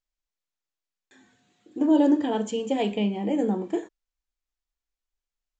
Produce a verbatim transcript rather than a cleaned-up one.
ഇതുപോലെ ഒന്ന് colour change ആയിക്കഴിഞ്ഞാൽ ഇത് നമുക്ക്